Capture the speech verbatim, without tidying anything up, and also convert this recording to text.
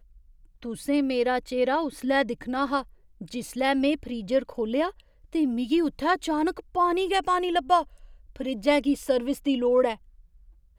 तुसें मेरा चेह्‌रा उसलै दिक्खना हा जिसलै में फ्रीजर खोह्लेआ ते मिगी उत्थै अचानक पानी गै पानी लब्भा। फ्रिज्जै गी सर्विस दी लोड़ ऐ।